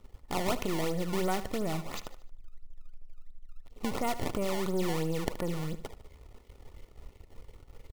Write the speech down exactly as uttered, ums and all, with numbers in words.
I reckon they would be like the rest. He sat staring gloomily into the night.